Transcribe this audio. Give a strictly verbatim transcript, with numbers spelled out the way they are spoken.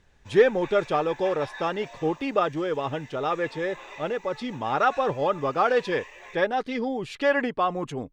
જે મોટર ચાલકો રસ્તાની ખોટી બાજુએ વાહન ચલાવે છે અને પછી મારા પર હોર્ન વગાડે છે, તેનાથી હું ઉશ્કેરણી પામું છું.